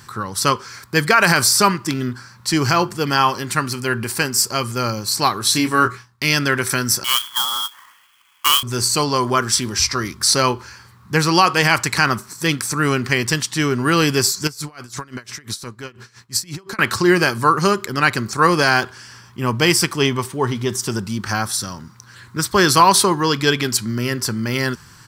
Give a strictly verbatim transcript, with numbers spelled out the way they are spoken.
curl. So they've got to have something to help them out in terms of their defense of the slot receiver and their defense of the solo wide receiver streak. So there's a lot they have to kind of think through and pay attention to, and really this this is why this running back streak is so good. You see, he'll kind of clear that vert hook, and then I can throw that, you know, basically before he gets to the deep half zone. This play is also really good against man-to-man.